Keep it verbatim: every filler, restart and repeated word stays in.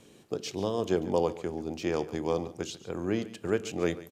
much larger molecule than G L P one, which originally